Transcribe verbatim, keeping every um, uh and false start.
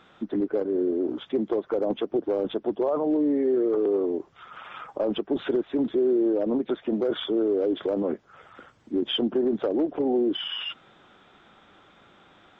utilizare știm toți care au început la începutul anului, a început să resimte anumite schimbări și aici la noi. Deci în privința lucrului și